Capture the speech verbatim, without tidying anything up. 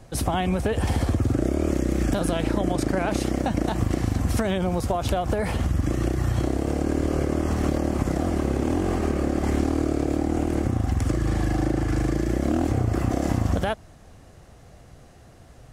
I was fine with it as I almost crashed. Front end almost washed out there. But that